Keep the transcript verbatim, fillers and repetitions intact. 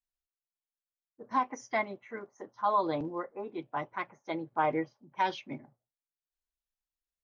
The Pakistani troops at Talalingh were aided by Pakistani fighters from Kashmir.